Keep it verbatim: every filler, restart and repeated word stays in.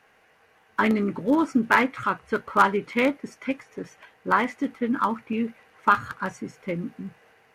Einen großen Beitrag zur Qualität des Textes leisteten auch die Fachassistenten.